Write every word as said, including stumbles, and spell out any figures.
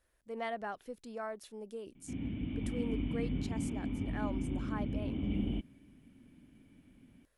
They met about fifty yards from the gates, between the great chestnuts and elms and the high bank.